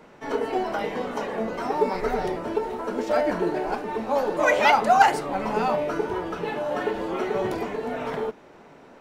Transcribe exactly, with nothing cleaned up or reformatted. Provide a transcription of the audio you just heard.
Oh my god. I wish I could do that. Oh, go ahead, wow. do it! I don't know.